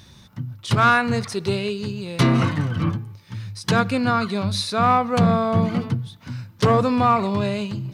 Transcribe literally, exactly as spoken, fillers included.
Try and live today, yeah. Stuck in all your sorrows, throw them all away.